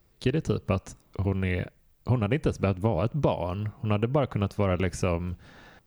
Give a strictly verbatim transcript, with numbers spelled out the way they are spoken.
är det typ att hon är hon hade inte ens behövt vara ett barn. Hon hade bara kunnat vara liksom